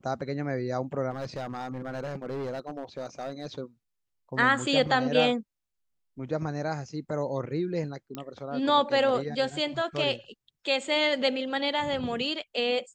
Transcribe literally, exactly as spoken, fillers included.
estaba pequeño me veía un programa que se llamaba Mil Maneras de Morir y era como se basaba en eso, como en Ah, sí, muchas yo maneras, también. muchas maneras así, pero horribles en las que una persona como No, que pero moría y yo eran siento que, historias. que ese de Mil Maneras de Morir es